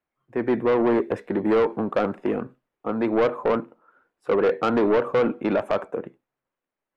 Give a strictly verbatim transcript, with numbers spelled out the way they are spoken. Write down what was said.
David Bowie escribió un canción, Andy Warhol, sobre Andy Warhol y la Factory.